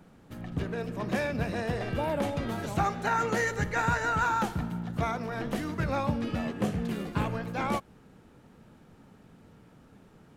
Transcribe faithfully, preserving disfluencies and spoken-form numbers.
Living from hand to hand. Right on, right on. Sometimes leave the girl you love, find where you belong. I went down.